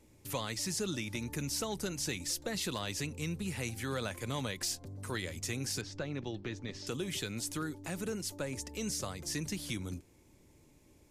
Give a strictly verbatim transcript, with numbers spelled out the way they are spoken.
Vice is a leading consultancy specializing in behavioral economics, creating sustainable business solutions through evidence-based insights into human